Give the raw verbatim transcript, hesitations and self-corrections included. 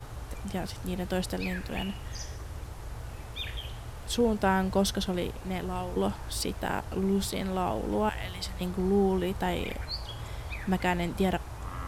ja sit niiden toisten lintujen suuntaan, koska se oli, ne laulo sitä Lucyn laulua, eli se niinku luuli, tai mäkään en tiedä